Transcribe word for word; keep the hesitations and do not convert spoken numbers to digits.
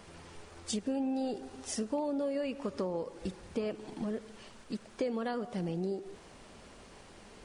自分に都合の良いことを言ってもら、言ってもらうために